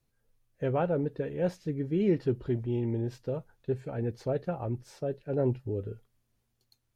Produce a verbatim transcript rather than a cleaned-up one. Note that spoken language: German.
Er war damit der erste gewählte Premierminister, der für eine zweite Amtszeit ernannt wurde.